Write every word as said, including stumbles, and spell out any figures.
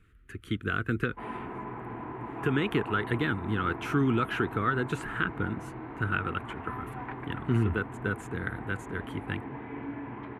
to keep that and to to make it like, again, you know, a true luxury car that just happens to have electric drive, you know. Mm-hmm. So that's that's their that's their key thing.